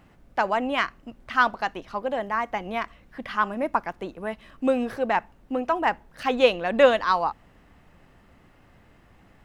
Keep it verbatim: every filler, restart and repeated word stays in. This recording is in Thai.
แต่ว่าเนี่ยทางปกติเขาก็เดินได้แต่เนี่ยคือทางมันไม่ปกติเว้ยมึงคือแบบมึงต้องแบบเขย่งแล้วเดินเอาอะ